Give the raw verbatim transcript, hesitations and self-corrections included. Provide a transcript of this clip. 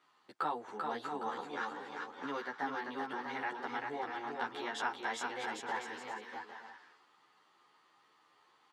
Kauhulla juoruja, joita tämän jutun herättämän huomion takia saattaisi lentää.